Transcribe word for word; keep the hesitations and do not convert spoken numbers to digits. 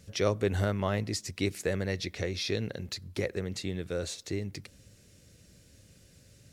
job in her mind is to give them an education and to get them into university and to